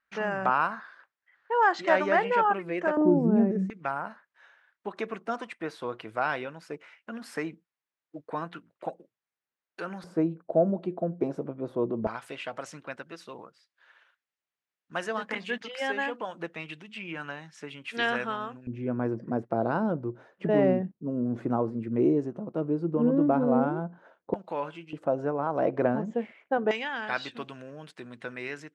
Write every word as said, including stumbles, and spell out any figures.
pra um bar. Eu acho E que era o aí a gente melhor, aproveita a então, cozinha velho. desse bar, porque para o tanto de pessoa que vai, eu não sei eu não sei o quanto co eu não sei como que compensa pra pessoa do bar fechar pra cinquenta pessoas. Mas eu Depende do acredito que dia, seja né? bom, depende do dia, né. Se a gente fizer num Aham. num dia mais mais parado, tipo É. num num finalzinho de mês e tal, talvez o dono do bar Uhum. lá concorde de fazer lá, lá é Com grande, cer também cabe acho. todo mundo, tem muita mesa e